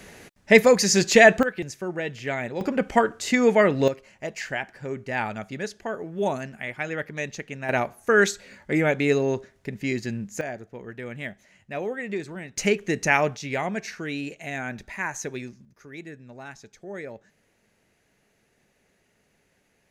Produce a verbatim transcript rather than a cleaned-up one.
Hey folks, this is Chad Perkins for Red Giant. Welcome to part two of our look at Trapcode DAO. Now, if you missed part one, I highly recommend checking that out first, or you might be a little confused and sad with what we're doing here. Now, what we're going to do is we're going to take the DAO geometry and paths that we created in the last tutorial